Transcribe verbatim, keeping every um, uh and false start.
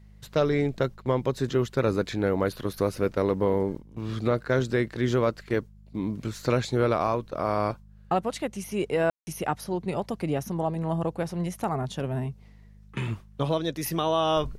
stali, tak mám pocit, že už teraz začínajú majstrovstvá sveta, lebo na každej križovatke strašne veľa aut a... Ale počkaj, ty si, ty si absolútny oto, keď ja som bola minulého roku, ja som nestala na červenej. No hlavne ty si mala